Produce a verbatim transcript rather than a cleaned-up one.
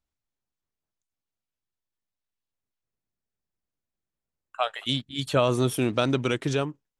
Kanka iyi, iyi ki ağzına sürüyorum. Ben de bırakacağım.